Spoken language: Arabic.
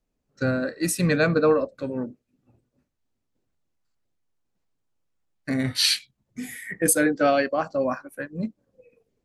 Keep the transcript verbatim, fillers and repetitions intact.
اي سي ميلان بدوري ابطال اوروبا. ماشي. اسال انت بقى، يبقى واحده واحده، فاهمني.